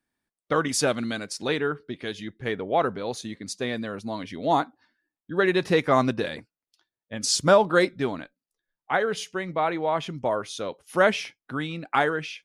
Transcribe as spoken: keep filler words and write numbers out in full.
thirty-seven minutes later, because you pay the water bill so you can stay in there as long as you want, you're ready to take on the day and smell great doing it. Irish Spring Body Wash and Bar Soap. Fresh, green, Irish.